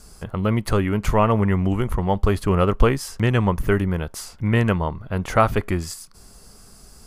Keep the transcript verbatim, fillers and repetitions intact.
And let me tell you, in Toronto, when you're moving from one place to another place, minimum thirty minutes. Minimum. And traffic is